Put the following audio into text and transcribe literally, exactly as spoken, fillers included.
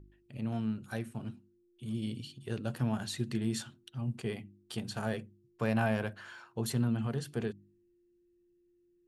en un iPhone y, y es la que más se utiliza, aunque quién sabe, pueden haber opciones mejores, pero